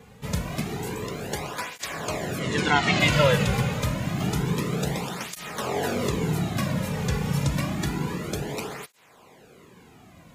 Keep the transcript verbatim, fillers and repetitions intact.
Yung traffic dito eh.